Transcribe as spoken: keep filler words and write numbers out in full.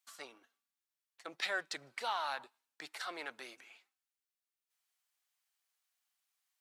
nothing compared to God becoming a baby.